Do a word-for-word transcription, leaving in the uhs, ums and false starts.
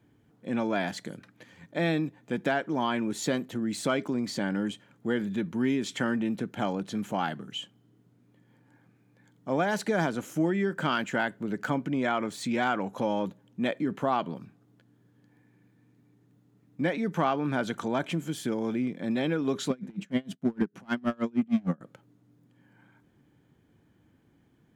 in Alaska, and that that line was sent to recycling centers where the debris is turned into pellets and fibers. Alaska has a four-year contract with a company out of Seattle called Net Your Problem. Net Your Problem has a collection facility, and then it looks like they transport it primarily to Europe.